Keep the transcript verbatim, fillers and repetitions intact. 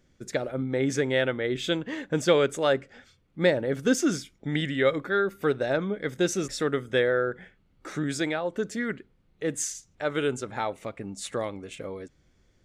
It's got amazing animation. And so it's like, man, if this is mediocre for them, if this is sort of their cruising altitude, it's evidence of how fucking strong the show is.